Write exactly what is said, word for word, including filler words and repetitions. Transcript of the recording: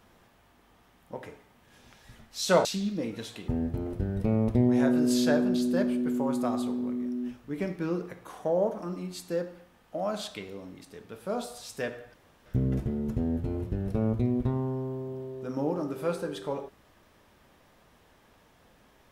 Okay, so C major scale. We have the seven steps before it starts over again. We can build a chord on each step or a scale on each step. The first step, the mode on the first step is called